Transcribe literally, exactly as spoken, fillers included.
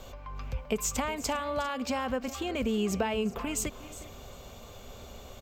It's time to unlock job opportunities by increasing